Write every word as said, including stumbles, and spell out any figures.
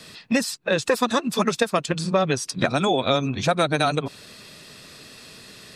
Nis, äh, Stefan Handenfort, Stefan, schön, dass du da bist. Ja, hallo, ähm, ich habe ja keine andere...